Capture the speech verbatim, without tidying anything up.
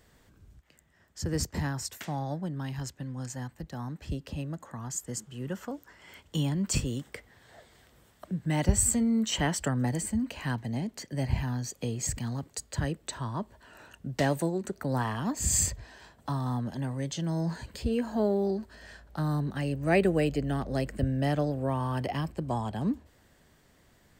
So this past fall, when my husband was at the dump, he came across this beautiful antique medicine chest or medicine cabinet that has a scalloped type top, beveled glass, um, an original keyhole. Um, I right away did not like the metal rod at the bottom.